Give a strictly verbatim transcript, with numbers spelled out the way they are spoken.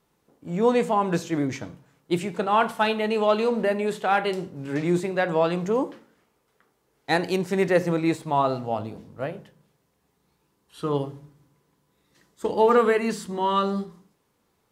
uniform distribution. If you cannot find any volume, then you start in reducing that volume to an infinitesimally small volume, right? So, so over a very small